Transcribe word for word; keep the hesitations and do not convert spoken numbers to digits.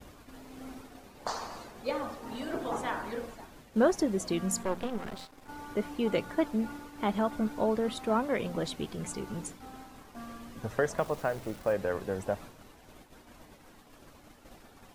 Yeah, beautiful sound, beautiful sound. Most of the students spoke English. The few that couldn't had help from older, stronger English-speaking students. The first couple times we played, there, there was definitely